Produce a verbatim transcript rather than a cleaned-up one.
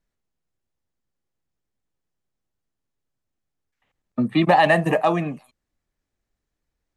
كان في بقى نادر قوي.